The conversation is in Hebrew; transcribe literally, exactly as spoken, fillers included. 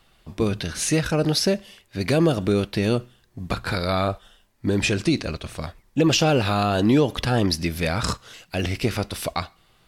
הרבה יותר שיח על הנושא, וגם הרבה יותר בקרה ממשלתית על התופעה. למשל, הניו יורק טיימס דיווח על היקף התופעה.